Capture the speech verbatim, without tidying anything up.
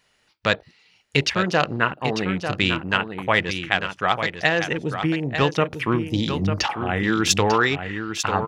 But it turns out not only to be not quite as catastrophic as it was being built up through the entire story. Um,